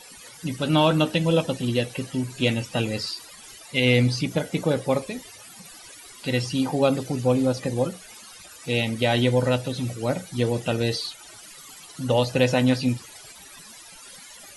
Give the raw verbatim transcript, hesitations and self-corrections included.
y pues no, no tengo la facilidad que tú tienes tal vez. Eh, sí practico deporte, crecí jugando fútbol y básquetbol, eh, ya llevo rato sin jugar, llevo tal vez dos, tres años sin